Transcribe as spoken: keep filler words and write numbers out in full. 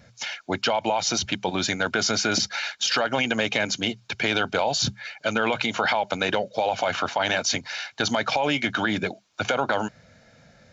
with job losses, people losing their businesses, struggling to make ends meet, to pay their bills, and they're looking for help and they don't qualify for financing. Does my colleague agree that the federal government